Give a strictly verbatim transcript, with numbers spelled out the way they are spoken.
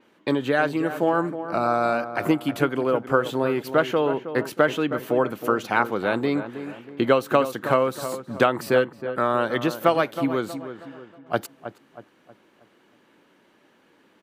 in a Jazz uniform. Uh, I think he took it a little personally, especially especially before the first half was ending. He goes coast to coast, dunks it. Uh, it just felt like he was. A t-